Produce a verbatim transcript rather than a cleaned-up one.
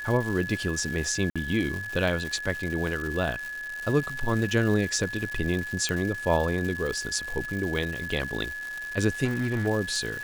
However ridiculous it may seem to you that I was expecting to win at roulette, I look upon the generally accepted opinion concerning the folly and the grossness of hoping to win at gambling as a thing even more absurd.